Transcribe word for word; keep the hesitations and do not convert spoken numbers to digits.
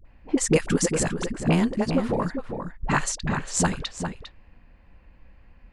His gift was accepted, and, as before, passed out of sight.